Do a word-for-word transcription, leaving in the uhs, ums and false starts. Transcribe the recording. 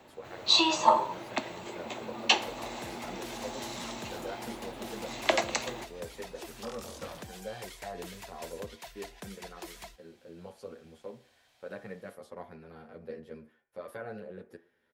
취소. ده هيساعد ان انت عضلاتك كتير تحمل من على المفصل المصاب، فده كان الدافع صراحه ان انا ابدا الجيم. ففعلا اللي